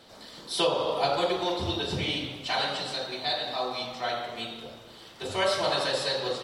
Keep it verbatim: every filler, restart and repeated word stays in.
So I'm going to go through the three challenges that we had and how we tried to meet them. The first one, as I said, was